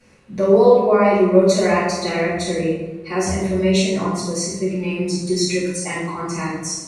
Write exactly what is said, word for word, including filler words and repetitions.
The Worldwide Rotaract Directory has information on specific names, districts, and contacts.